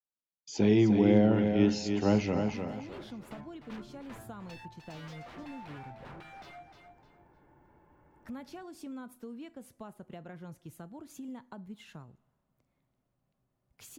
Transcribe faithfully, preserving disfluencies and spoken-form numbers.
Say where is treasure? В бывшем соборе помещались самые почитаемые иконы города. К началу семнадцатого века Спасо-Преображенский собор сильно обветшал. К